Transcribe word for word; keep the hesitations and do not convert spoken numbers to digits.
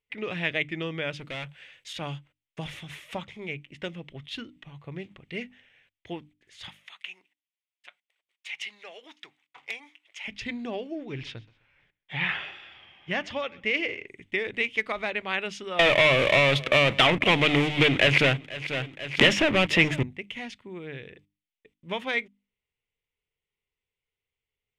ikke noget at have rigtig noget med os at gøre. Så hvorfor fucking ikke, i stedet for at bruge tid på at komme ind på det, brug så fucking, så, tag til Norge, du, ikke? Tag til Norge, Wilson. Ja. Jeg tror, det, det, det kan godt være, det er mig, der sidder og, og, og, og dagdrømmer nu, men altså, altså, altså, jeg sad bare og tænkte sådan, det kan jeg sgu, øh, hvorfor ikke